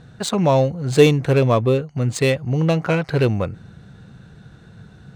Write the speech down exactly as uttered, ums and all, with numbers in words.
बे समाव जैन धोरोमाबो मोनसे मुंदांखा धोरोममोन।